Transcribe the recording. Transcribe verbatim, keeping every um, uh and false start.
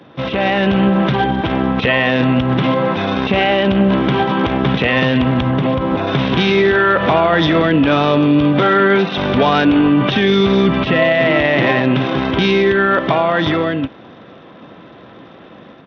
Chen, Chen, Chen, Chen. Here are your numbers, one to ten. Here are your